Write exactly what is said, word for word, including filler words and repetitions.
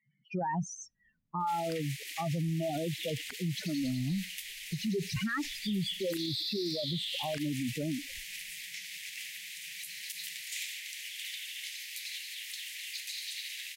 stress of, of a marriage that's in turmoil, but you attach these things to, well, this all made me drink.